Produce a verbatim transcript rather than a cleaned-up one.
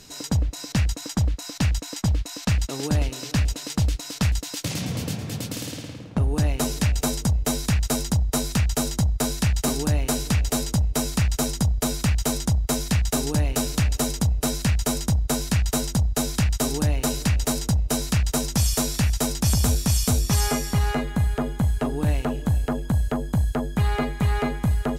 away, away, away, away, away, away.